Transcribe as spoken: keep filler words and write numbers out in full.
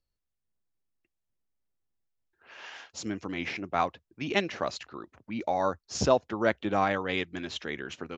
Some information about the Entrust Group. We are self-directed I R A administrators. For those